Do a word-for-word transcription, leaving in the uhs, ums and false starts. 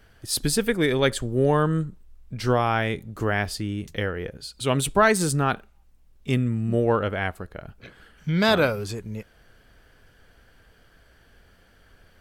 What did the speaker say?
Specifically, it likes warm, dry, grassy areas. So I'm surprised it's not in more of Africa. Meadows, um, it. Ne-